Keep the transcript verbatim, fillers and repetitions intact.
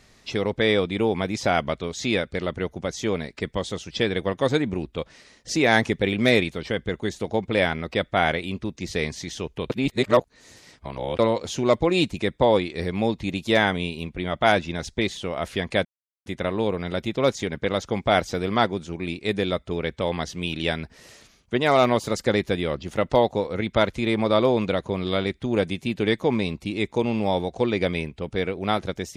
europeo di Roma di sabato, sia per la preoccupazione che possa succedere qualcosa di brutto, sia anche per il merito, cioè per questo compleanno che appare in tutti i sensi sotto sulla politica, e poi eh, molti richiami in prima pagina, spesso affiancati tra loro nella titolazione, per la scomparsa del mago Zurlì e dell'attore Thomas Milian. Veniamo alla nostra scaletta di oggi. Fra poco ripartiremo da Londra con la lettura di titoli e commenti e con un nuovo collegamento per un'altra testimonianza